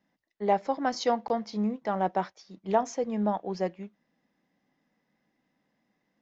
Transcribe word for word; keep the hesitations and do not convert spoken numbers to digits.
La formation continue dans la partie l'enseignement aux adultes.